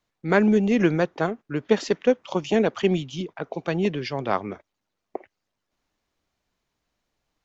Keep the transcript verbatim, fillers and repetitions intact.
Malmené le matin, le percepteur revient l'après-midi accompagné de gendarmes.